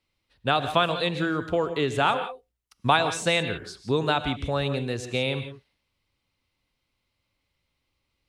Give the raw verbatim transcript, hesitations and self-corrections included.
Now the final injury report is out. Miles Sanders will not be playing in this game.